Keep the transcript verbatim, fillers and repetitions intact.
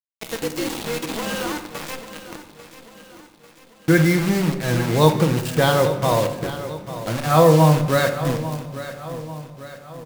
Good evening and welcome to Shadow Politics, an hour-long grassroots